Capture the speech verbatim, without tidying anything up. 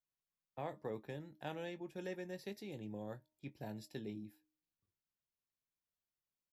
Heartbroken and unable to live in the city anymore, he plans to leave.